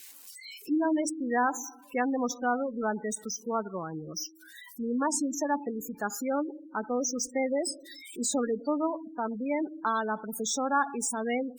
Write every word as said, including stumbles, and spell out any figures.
y la honestidad que han demostrado durante estos cuatro años. Mi más sincera felicitación a todos ustedes y sobre todo también a la profesora Isabel